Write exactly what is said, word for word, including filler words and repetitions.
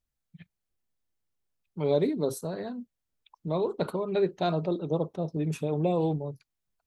غريب بس يعني. ما بقول لك، هو النادي بتاعنا ده الإدارة بتاعته دي مش هيقوم لها قوم.